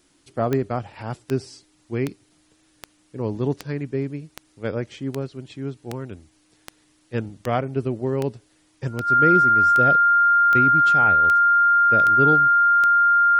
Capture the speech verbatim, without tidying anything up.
It's probably about half this weight. You know, a little tiny baby, like she was when she was born and and brought into the world. And what's amazing is that baby child, that little